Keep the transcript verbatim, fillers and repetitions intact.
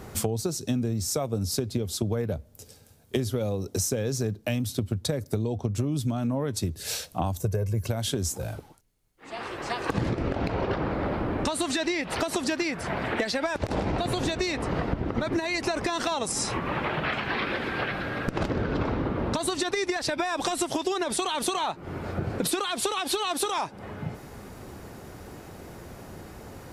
Forces in the southern city of Suwaida. Israel says it aims to protect the local Druze minority after deadly clashes there. قصف جديد قصف جديد يا شباب قصف جديد مبنى هيئة الأركان خالص قصف جديد يا شباب قصف خذونا بسرعة بسرعة بسرعة بسرعة بسرعة بسرعة